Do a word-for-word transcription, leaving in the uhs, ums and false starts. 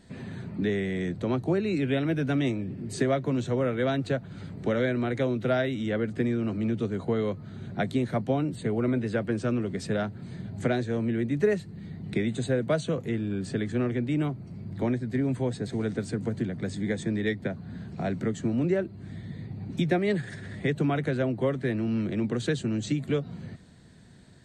de Tomás Coeli, y realmente también se va con un sabor a revancha por haber marcado un try y haber tenido unos minutos de juego aquí en Japón, seguramente ya pensando en lo que será Francia dos mil veintitrés, que dicho sea de paso, el seleccionado argentino con este triunfo se asegura el tercer puesto y la clasificación directa al próximo Mundial. Y también esto marca ya un corte en un, en un proceso, en un ciclo